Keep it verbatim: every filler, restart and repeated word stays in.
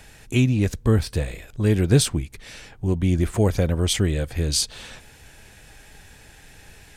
eightieth birthday. Later this week will be the fourth anniversary of his